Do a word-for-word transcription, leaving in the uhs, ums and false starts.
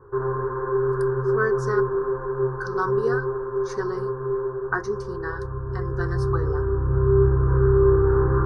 For example, Colombia, Chile, Argentina, and Venezuela.